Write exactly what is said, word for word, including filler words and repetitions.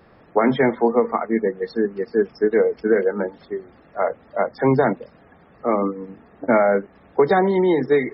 完全符合法律的，也是也是值得值得人们去呃呃称赞的。嗯呃，国家秘密这